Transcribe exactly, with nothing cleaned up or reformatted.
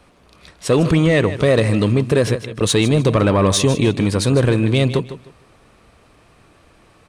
Según Piñero Pérez, en dos mil trece, el procedimiento para la evaluación y optimización del rendimiento